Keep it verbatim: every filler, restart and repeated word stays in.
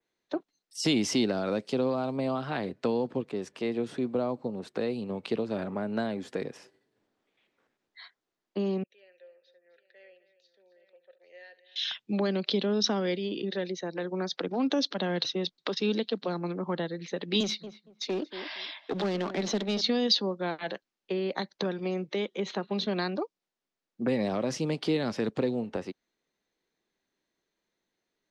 ¿Tú? Sí, sí, la verdad quiero darme baja de todo porque es que yo soy bravo con ustedes y no quiero saber más nada de ustedes. Entiendo, señor Kevin, su inconformidad. Bueno, quiero saber y, y realizarle algunas preguntas para ver si es posible que podamos mejorar el servicio, ¿sí? Bueno, el servicio de su hogar eh, actualmente está funcionando. Ven, ahora sí me quieren hacer preguntas.